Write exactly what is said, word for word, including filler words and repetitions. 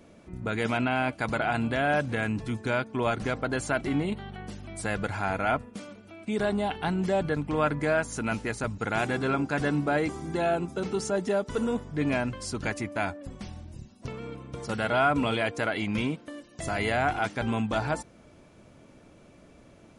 Bagaimana kabar Anda dan juga keluarga pada saat ini? Saya berharap kiranya Anda dan keluarga senantiasa berada dalam keadaan baik dan tentu saja penuh dengan sukacita. Saudara, melalui acara ini, saya akan membahas